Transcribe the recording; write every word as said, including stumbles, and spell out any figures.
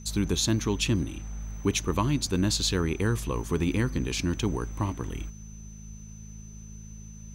through the central chimney, which provides the necessary airflow for the air conditioner to work properly.